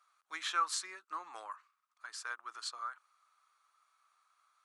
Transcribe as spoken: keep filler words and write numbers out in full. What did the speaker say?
We shall see it no more, I said with a sigh.